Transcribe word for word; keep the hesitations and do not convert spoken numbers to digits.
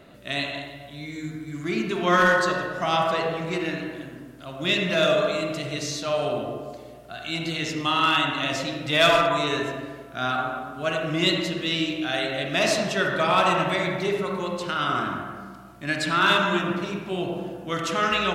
And you, you read the words of the prophet, and you get a, a window into his soul, uh, into his mind as he dealt with uh, what it meant to be a, a messenger of God in a very difficult time. In a time when people were turning